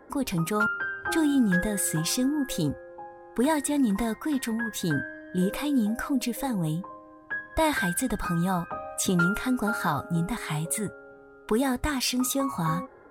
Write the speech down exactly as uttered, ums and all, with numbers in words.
过程中，注意您的随身物品，不要将您的贵重物品离开您控制范围。带孩子的朋友，请您看管好您的孩子，不要大声喧哗，